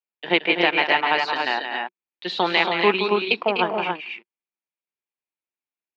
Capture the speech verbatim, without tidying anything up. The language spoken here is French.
répéta madame Rasseneur, de son air poli et convaincu.